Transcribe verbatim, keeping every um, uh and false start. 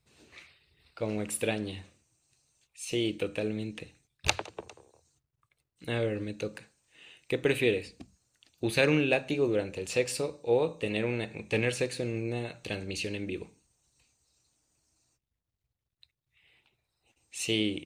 Como extraña. Sí, totalmente. A ver, me toca. ¿Qué prefieres? ¿Usar un látigo durante el sexo o tener una, tener sexo en una transmisión en vivo? Sí,